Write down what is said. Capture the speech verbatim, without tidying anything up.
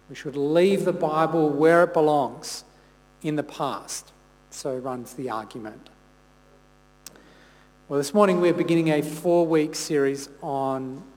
We should leave the Bible where it belongs, in the past. So runs the argument. Well, this morning we're beginning a four-week series on